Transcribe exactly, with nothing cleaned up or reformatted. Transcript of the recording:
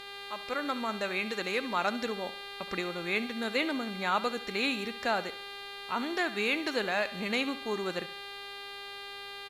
அப்புறம் நம்ம அந்த வேண்டுதலையே மறந்துடுவோம். அப்படி ஒரு வேண்டுனதே நம்ம ஞாபகத்திலேயே இருக்காது. அந்த வேண்டுதலை நினைவு கூறுவதற்கு